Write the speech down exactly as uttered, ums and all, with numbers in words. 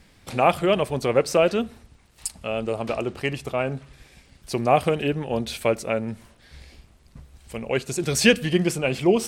nachhören auf unserer Webseite. Äh, da haben wir alle Predigtreihen zum Nachhören eben. Und falls ein von euch das interessiert, wie ging das denn eigentlich los,